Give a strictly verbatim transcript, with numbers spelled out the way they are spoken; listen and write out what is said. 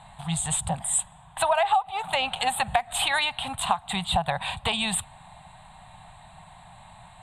resistance. So what I hope you think is that bacteria can talk to each other. They use